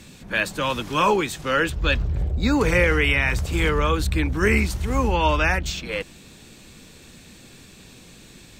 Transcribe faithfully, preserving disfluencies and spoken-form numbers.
Past all the glowies first, but you hairy-assed heroes can breeze through all that shit.